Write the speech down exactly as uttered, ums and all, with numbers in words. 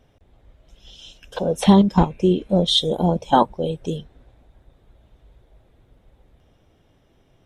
可参考第二十二条规定